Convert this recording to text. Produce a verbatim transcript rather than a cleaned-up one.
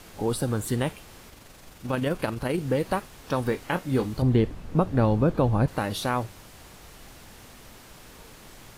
của Simon Sinek. Và nếu cảm thấy bế tắc trong việc áp dụng thông điệp, bắt đầu với câu hỏi tại sao.